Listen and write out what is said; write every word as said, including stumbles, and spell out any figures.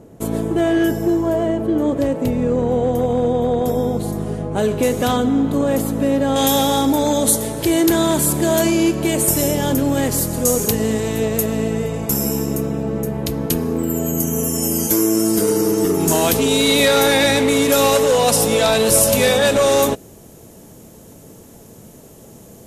Del pueblo de Dios, al que tanto esperamos que nazca y que sea nuestro Rey. María, he mirado hacia el cielo